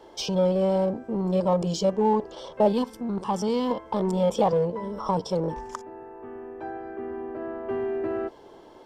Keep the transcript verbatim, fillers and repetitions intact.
ماشینای نگاه ویژه بود و یه فضای امنیتی الان حاکمه.